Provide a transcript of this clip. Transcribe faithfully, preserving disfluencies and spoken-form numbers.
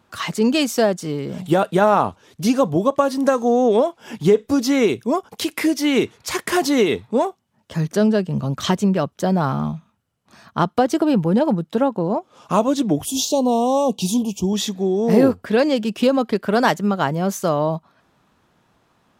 가진 게 있어야지. 야, 야, 네가 뭐가 빠진다고? 어? 예쁘지? 어? 키 크지? 착하지? 어? 결정적인 건 가진 게 없잖아. 아빠 직업이 뭐냐고 묻더라고. 아버지 목수시잖아. 기술도 좋으시고. 에휴, 그런 얘기 귀에 먹힐 그런 아줌마가 아니었어.